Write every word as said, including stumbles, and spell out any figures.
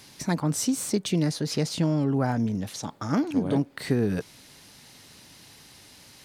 cinquante-six, c'est une association loi mille neuf cent un, ouais. donc... Euh,